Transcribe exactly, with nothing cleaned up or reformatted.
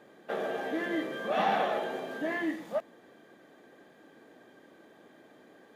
Keep, keep.